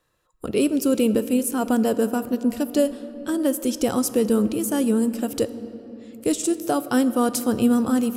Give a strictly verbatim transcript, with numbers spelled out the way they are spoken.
und ebenso den Befehlshabern der bewaffneten Kräfte anlässlich der Ausbildung dieser jungen Kräfte. Gestützt auf ein Wort von Imam Ali